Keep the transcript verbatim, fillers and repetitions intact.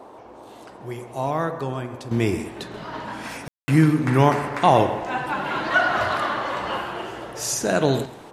We are going to meet. You nor... Oh. Settled.